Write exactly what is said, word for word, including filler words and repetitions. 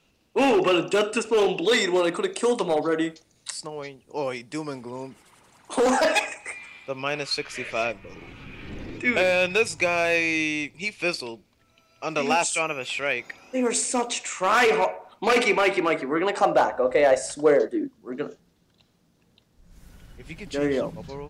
Oh, but a death dispel and bleed when I could have killed them already. Snowing. Oh, doom and gloom. The minus sixty-five though. Dude. And this guy, he fizzled on the last round of a strike. They were such try-hard. Mikey, Mikey, Mikey, we're gonna come back, okay? I swear, dude. We're gonna. If you could change the bubble real